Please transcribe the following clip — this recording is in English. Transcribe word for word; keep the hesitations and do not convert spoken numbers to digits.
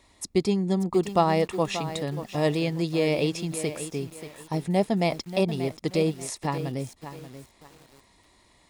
bidding them goodbye at Washington early in the year eighteen sixty, I've never met any of the Davis family.